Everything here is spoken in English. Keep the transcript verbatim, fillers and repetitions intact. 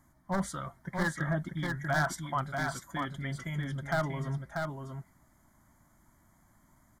Also, the character also, had to eat vast quantities of food to maintain his metabolism. metabolism.